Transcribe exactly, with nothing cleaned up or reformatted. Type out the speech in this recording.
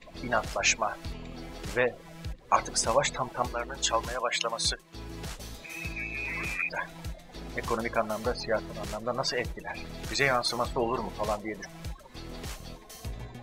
inatlaşma ve artık savaş tamtamlarının çalmaya başlaması ekonomik anlamda, siyasi anlamda nasıl etkiler? Bize yansıması olur mu falan diye düşünüyorum.